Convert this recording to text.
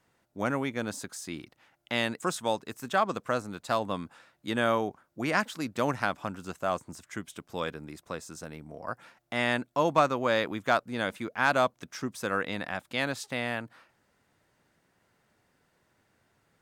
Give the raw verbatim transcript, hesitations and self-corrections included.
When are we going to succeed? And first of all, it's the job of the president to tell them, you know, we actually don't have hundreds of thousands of troops deployed in these places anymore. And, oh, by the way, we've got, you know, if you add up the troops that are in Afghanistan